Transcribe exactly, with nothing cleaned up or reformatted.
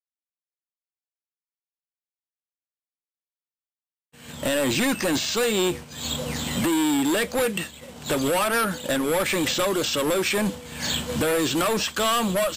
And as you can see, the liquid, the water and washing soda solution, there is no scum whatsoever.